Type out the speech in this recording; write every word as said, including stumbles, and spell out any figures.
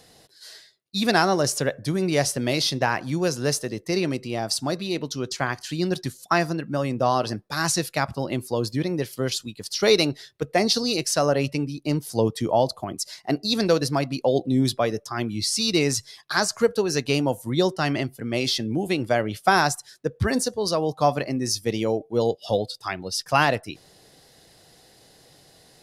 Even analysts are doing the estimation that U S-listed Ethereum E T Fs might be able to attract three hundred to five hundred million dollars in passive capital inflows during their first week of trading, potentially accelerating the inflow to altcoins. And even though this might be old news by the time you see this, as crypto is a game of real-time information moving very fast, the principles I will cover in this video will hold timeless clarity.